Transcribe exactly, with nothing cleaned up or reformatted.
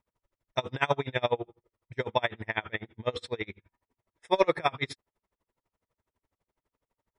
of now we know Joe Biden having mostly photocopies